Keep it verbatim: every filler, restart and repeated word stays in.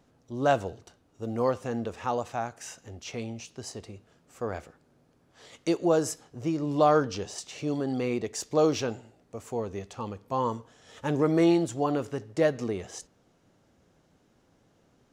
leveled the north end of Halifax and changed the city forever. It was the largest human-made explosion before the atomic bomb and remains one of the deadliest